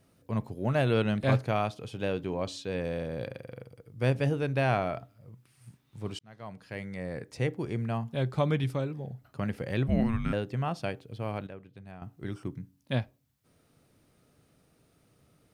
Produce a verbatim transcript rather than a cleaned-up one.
under corona lavede du en ja. podcast, og så lavede du også, øh, hvad, hvad hed den der, hvor du snakker omkring øh, tabuemner? Ja, comedy for alvor. Comedy for alvor, mm. du lavede, det er meget sejt, og så har du lavet den her Ølklubben. Ja.